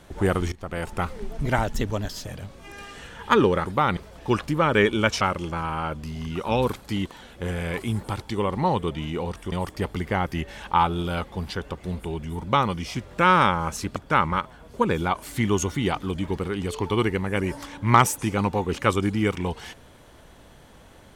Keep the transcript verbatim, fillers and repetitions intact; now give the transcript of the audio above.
qui a Radio Città Aperta. Grazie, buonasera. Allora, Urbani, coltivare la ciarla di orti, eh, in particolar modo di orti, orti applicati al concetto appunto di urbano, di città, si parla, ma qual è la filosofia? Lo dico per gli ascoltatori che magari masticano poco, è il caso di dirlo.